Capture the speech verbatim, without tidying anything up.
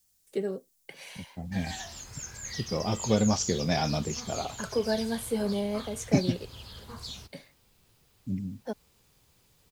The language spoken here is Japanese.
けど、ね、ちょっと憧れますけどね、あんなできたら。憧れますよね、確かに。うん